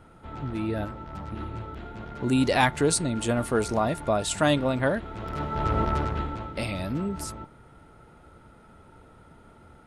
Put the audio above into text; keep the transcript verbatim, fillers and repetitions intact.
the, uh, the lead actress named Jennifer's life by strangling her. And